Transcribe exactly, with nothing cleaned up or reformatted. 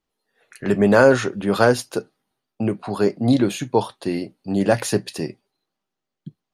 Les ménages, du reste, ne pourraient ni le supporter, ni l'accepter.